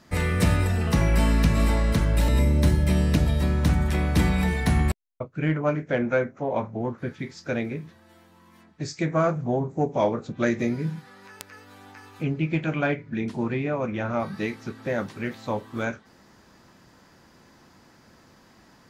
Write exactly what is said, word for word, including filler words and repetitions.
Upgrade वाली pen drive को आप बोर्ड पे फिक्स करेंगे। इसके बाद बोर्ड को पावर सप्लाई देंगे। इंडिकेटर लाइट ब्लिंक हो रही है और यहाँ आप देख सकते हैं अपग्रेड सॉफ्टवेयर।